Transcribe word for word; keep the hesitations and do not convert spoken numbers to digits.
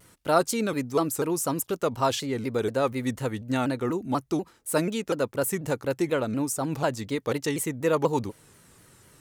ಪ್ರಾಚೀನ ವಿದ್ವಾಂಸರು ಸಂಸ್ಕೃತ ಭಾಷೆಯಲ್ಲಿ ಬರೆದ ವಿವಿಧ ವಿಜ್ಞಾನಗಳು ಮತ್ತು ಸಂಗೀತದ ಪ್ರಸಿದ್ಧ ಕೃತಿಗಳನ್ನು ಸಂಭಾಜಿಗೆ ಪರಿಚಯಿಸಿದ್ದಿರಬಹುದು.